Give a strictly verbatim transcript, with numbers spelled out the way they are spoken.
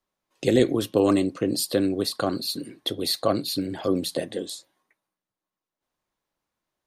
Gillett was born in Princeton, Wisconsin, to Wisconsin homesteaders.